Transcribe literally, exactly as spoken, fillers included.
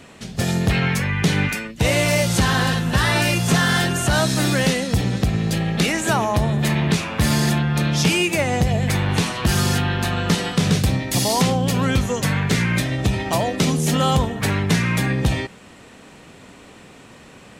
Daytime, nighttime suffering is all she gets. Come on, river, awful slow.